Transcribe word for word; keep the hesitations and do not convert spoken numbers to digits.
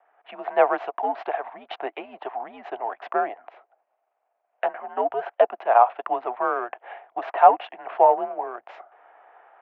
She was never supposed to have reached the age of reason or experience. And her noblest epitaph, it was averred, was couched in the following words: